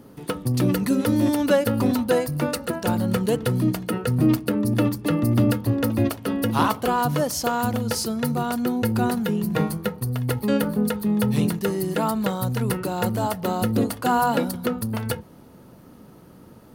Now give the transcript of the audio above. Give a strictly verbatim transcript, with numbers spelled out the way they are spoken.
Atravessar o samba no caminho, render a madrugada, batucar.